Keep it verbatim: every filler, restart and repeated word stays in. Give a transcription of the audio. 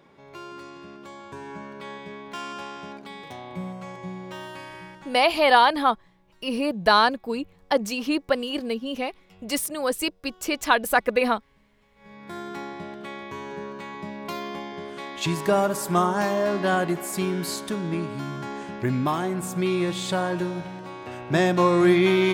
ਮੈਂ ਹੈਰਾਨ ਹਾਂ! ਇਹ ਦਾਨ ਕੋਈ ਅਜਿਹੀ ਪਨੀਰ ਨਹੀਂ ਹੈ ਜਿਸ ਨੂੰ ਅਸੀਂ ਪਿੱਛੇ ਛੱਡ ਸਕਦੇ ਹਾਂ। She's got a smile that it seems to me reminds me of childhood memory.